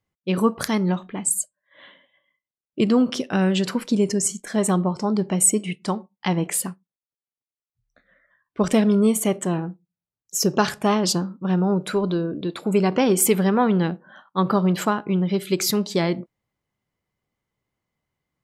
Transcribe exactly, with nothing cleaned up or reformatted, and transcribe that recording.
et reprennent leur place. Et donc, euh, je trouve qu'il est aussi très important de passer du temps avec ça. Pour terminer cette, euh, ce partage hein, vraiment autour de, de trouver la paix, et c'est vraiment une, encore une fois, une réflexion qui a